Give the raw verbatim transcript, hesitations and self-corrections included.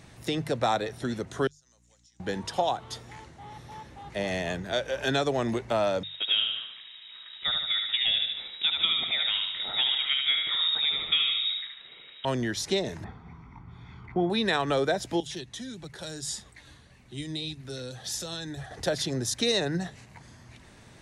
think about it through the prism of what you've been taught. And uh, another one, uh, on your skin. Well, we now know that's bullshit too, because you need the sun touching the skin